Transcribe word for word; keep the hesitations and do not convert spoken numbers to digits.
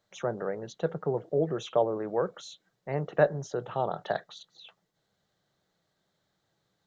This rendering is typical of older scholarly works and Tibetan sadhana texts.